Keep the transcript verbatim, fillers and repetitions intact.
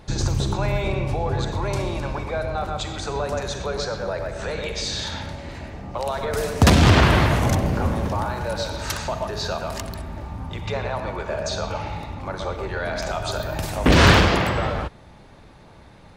System's clean, board is green, and we got enough juice to light this place up like Vegas. But like everything that comes behind us and fuck this up. You can't help me with that, so might as well get your ass topside.